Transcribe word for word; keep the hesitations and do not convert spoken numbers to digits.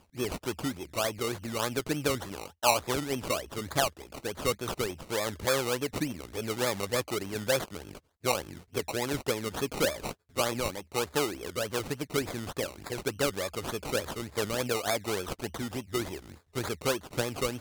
This strategic guide goes beyond the conventional, offering insights and tactics that set the stage for unparalleled achievement in the realm of equity investment. one. The cornerstone of success. Dynamic portfolio diversification stands as the bedrock of success in Fernando Aguilar's strategic vision. His approach transcends